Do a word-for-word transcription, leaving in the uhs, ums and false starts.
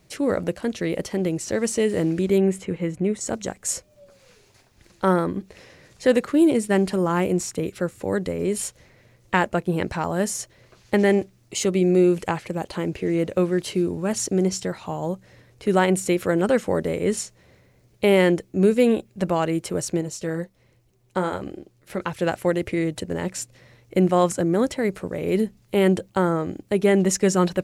tour of the country, attending services and meetings to his new subjects. Um, so the Queen is then to lie in state for four days at Buckingham Palace, and then she'll be moved after that time period over to Westminster Hall to lie in state for another four days, and moving the body to Westminster um, from after that four-day period to the next involves a military parade. And um, again, this goes on to the